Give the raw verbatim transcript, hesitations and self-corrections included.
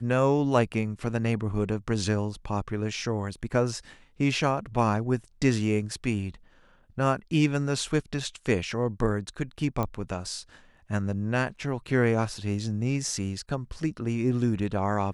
no liking for the neighborhood of Brazil's populous shores because he shot by with dizzying speed. Not even the swiftest fish or birds could keep up with us, and the natural curiosities in these seas completely eluded our